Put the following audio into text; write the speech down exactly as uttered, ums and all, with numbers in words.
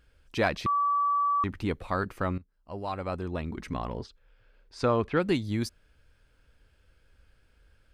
ChatGPT apart from a lot of other language models. So throughout the use